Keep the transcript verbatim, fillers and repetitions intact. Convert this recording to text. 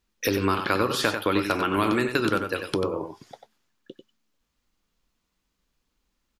El marcador se actualiza manualmente durante el juego.